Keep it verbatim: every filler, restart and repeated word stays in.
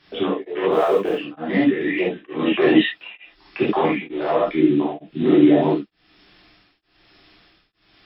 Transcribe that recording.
Eso lo dado personalmente, dije, estoy muy feliz que consideraba que no debíamos